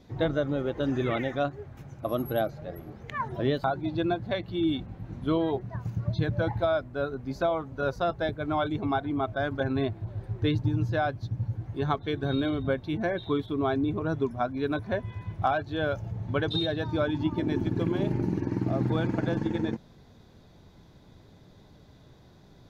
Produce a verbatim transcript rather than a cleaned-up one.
Hector दर में वेतन दिलवाने का अपन प्रयास करेंगे। और ये आशाजनक है कि जो क्षेत्र का दिशा और दशा तय करने वाली हमारी माताएं बहनें तेईस दिन से आज यहाँ पे धरने में बैठी है, कोई सुनवाई नहीं हो रहा है, दुर्भाग्यजनक है। आज बड़े भैया अजय तिवारी जी के नेतृत्व में, गोविंद पटेल जी के नेतृत्व